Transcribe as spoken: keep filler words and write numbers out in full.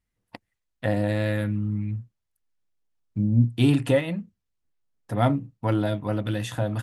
آم، ايه الكائن؟ تمام ولا ولا بلاش، خلينا